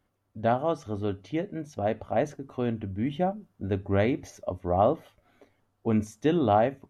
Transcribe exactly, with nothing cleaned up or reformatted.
Daraus resultierten zwei preisgekrönte Bücher, "The Grapes of Ralph" und "Still Life